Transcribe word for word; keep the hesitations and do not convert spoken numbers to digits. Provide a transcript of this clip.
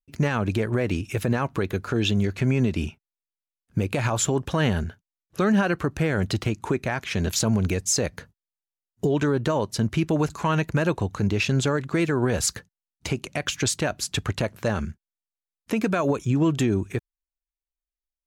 now to get ready if an outbreak occurs in your community. Make a household plan. Learn how to prepare and to take quick action if someone gets sick. Older adults and people with chronic medical conditions are at greater risk. Take extra steps to protect them. Think about what you will do if